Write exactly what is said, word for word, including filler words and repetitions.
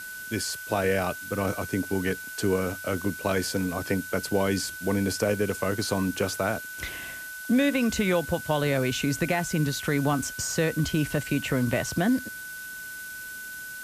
this play out, but I, I think we'll get to a, a good place, and I think that's why he's wanting to stay there, to focus on just that. Moving to your portfolio issues, the gas industry wants certainty for future investment.